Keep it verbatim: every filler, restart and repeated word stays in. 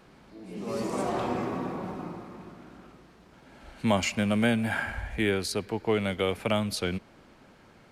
Mašni namen je za pokojnega Franca.